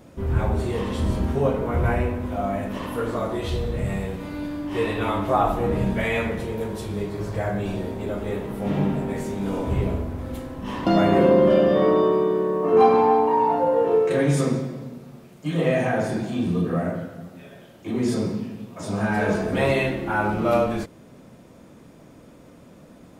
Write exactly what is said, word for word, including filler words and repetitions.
I was here just to support one night uh, at the first audition, and did a nonprofit, and bam, between them two, they just got me to get up there and perform, and next thing you know, I'm here. Right here. Can I get some, you can add highs to the keys a little bit, right? Give me some, some highs. Man, I love this.